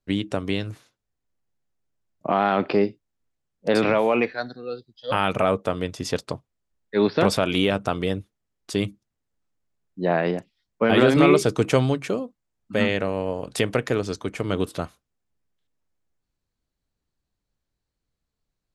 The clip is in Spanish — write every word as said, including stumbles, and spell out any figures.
Vi también. Ah, ok. El Sí. Raúl Alejandro, ¿lo has escuchado? Ah, el Rao también, sí, cierto. ¿Te gusta? Rosalía también. Sí. Ya, ya. Por A ejemplo, a ellos no los mí, escucho mucho, ujú. pero siempre que los escucho me gusta.